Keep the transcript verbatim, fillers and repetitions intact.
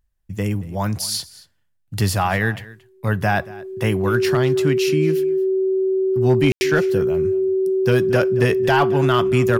they once desired or that they were trying to achieve will be stripped of them. The, the, the, that will not be their